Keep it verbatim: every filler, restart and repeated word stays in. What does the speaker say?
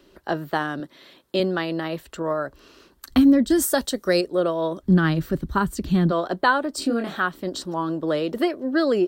of them in my knife drawer. And they're just such a great little knife with a plastic handle, about a two and a half inch long blade that really